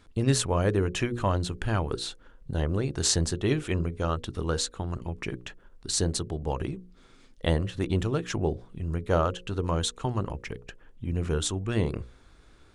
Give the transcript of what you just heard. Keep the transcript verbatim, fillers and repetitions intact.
In this way, there are two kinds of powers, namely the sensitive in regard to the less common object, the sensible body, and the intellectual in regard to the most common object, universal being.